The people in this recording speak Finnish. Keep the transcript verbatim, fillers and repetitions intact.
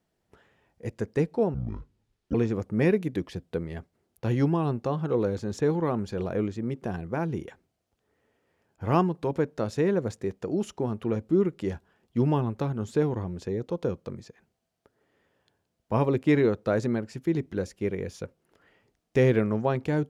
että tekomme olisivat merkityksettömiä tai Jumalan tahdolla ja sen seuraamisella ei olisi mitään väliä. Raamattu opettaa selvästi, että uskohan tulee pyrkiä Jumalan tahdon seuraamiseen ja toteuttamiseen. Paavali kirjoittaa esimerkiksi Filippiläiskirjeessä: teidän on vain käytävä